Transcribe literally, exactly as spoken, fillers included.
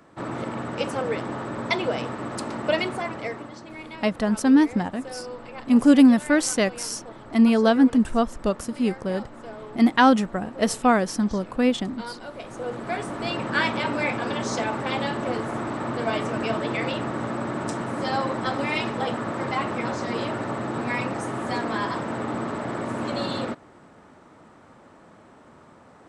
It's unreal. Anyway, but I'm inside with air conditioning right now. I've done some mathematics, so including the first six and the eleventh and twelfth books of Euclid, and algebra as far as simple equations. Um, okay, so the first thing I am wearing, I'm going to shout kind of because otherwise you won't be able to hear me. So I'm wearing, like, from back here, I'll show you. I'm wearing some uh, skinny